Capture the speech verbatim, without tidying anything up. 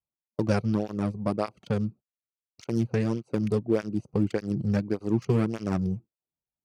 Ogarnął nas badawczym, przenikającym do głębi spojrzeniem i nagle wzruszył ramionami.